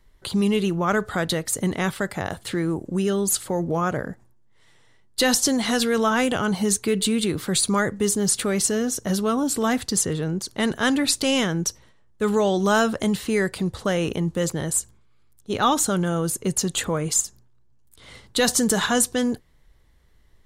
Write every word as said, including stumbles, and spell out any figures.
community water projects in Africa through Wheels for Water. Justin has relied on his good juju for smart business choices as well as life decisions and understands the role love and fear can play in business. He also knows it's a choice. Justin's a husband,